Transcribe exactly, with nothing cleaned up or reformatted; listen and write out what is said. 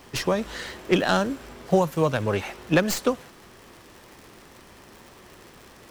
شوي. الآن هو في وضع مريح. لمسته